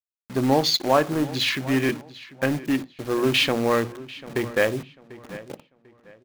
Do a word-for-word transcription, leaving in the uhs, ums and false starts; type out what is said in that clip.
The most widely distributed anti-evolution work, Big Daddy?